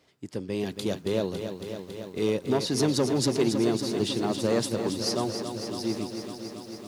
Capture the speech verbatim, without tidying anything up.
e também aqui a Bela, é, nós fizemos alguns requerimentos destinados a esta comissão, inclusive